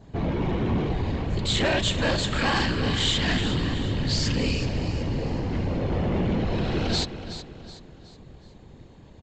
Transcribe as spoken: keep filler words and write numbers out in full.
The church bells cry where shadows sleep.